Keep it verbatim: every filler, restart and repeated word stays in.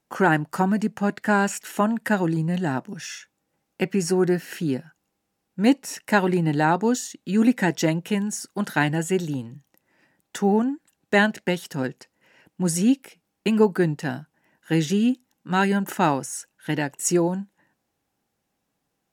Crime-Comedy-Podcast von Caroline Labusch. Episode vier. Mit Caroline Labusch, Julika Jenkins und Rainer Selin. Ton Bernd Bechtold. Musik Ingo Günther. Regie Marion Pfaus. Redaktion